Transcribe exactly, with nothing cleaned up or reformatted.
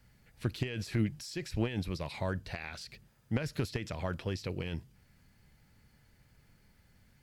for kids who six wins was a hard task. Mexico State's a hard place to win.